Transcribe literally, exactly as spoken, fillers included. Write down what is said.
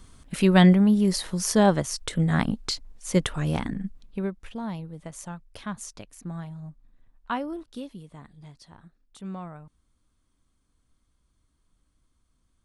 If you render me useful service tonight, citoyenne, he replied with a sarcastic smile, I will give you that letter tomorrow.